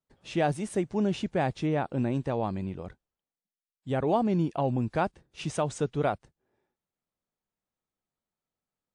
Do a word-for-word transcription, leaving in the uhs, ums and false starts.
și a zis să-i pună și pe aceea înaintea oamenilor. Iar oamenii au mâncat și s-au săturat.